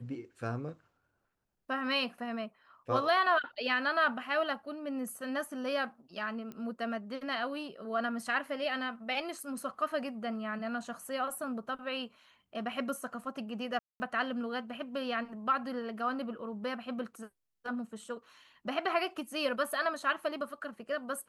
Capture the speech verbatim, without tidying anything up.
بي- فاهمه؟ فهماك فهماك. والله انا يعني انا بحاول اكون من الس- الناس اللي هي يعني متمدنه قوي، وانا مش عارفه ليه، انا باني مثقفه جدا يعني، انا شخصيه اصلا بطبعي بحب الثقافات الجديده، بتعلم لغات، بحب يعني بعض الجوانب الاوروبيه، بحب التزامهم في الشغل، بحب حاجات كتير، بس انا مش عارفه ليه بفكر في كده. بس